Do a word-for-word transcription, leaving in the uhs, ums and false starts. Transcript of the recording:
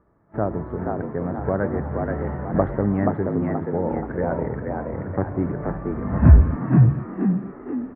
Insomma, perché è una squadra che, squadra che basta un niente, basta un niente può creare, creare fastidio, fastidio.